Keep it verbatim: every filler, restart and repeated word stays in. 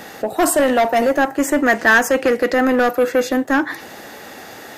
बहुत सारे लॉ, पहले तो आपके सिर्फ मद्रास और कलकत्ता में लॉ प्रोफेशन था,